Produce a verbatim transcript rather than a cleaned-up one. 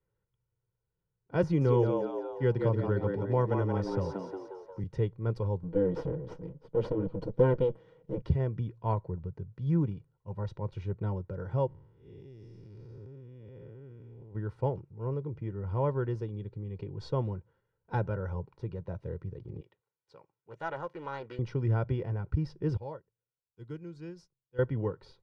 As you know, here at the Coffee Break, with Marvin and myself, we take mental health very seriously, especially when it comes to therapy. It can be awkward, but the beauty of our sponsorship now with BetterHelp, over your phone or on the computer, however it is that you need to communicate with someone at BetterHelp to get that therapy that you need. So, without a healthy mind, being truly happy and at peace is hard. The good news is therapy works.